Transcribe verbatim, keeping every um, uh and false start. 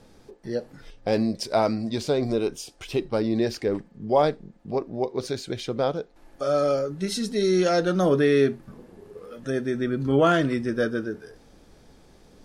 Yep. And um, you're saying that it's protected by UNESCO. Why? What? what what's so special about it? Uh, this is the I don't know the the the, the wine. The, the, the, the,